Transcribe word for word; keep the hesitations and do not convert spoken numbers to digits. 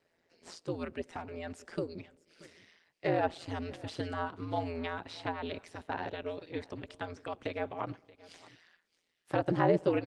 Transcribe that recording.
Storbritanniens kung. Ökänd för sina många kärleksaffärer och utomäktenskapliga barn. För att den här historien